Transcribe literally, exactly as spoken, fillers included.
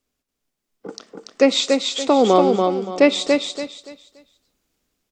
Test, test, Stalman, test, test, test.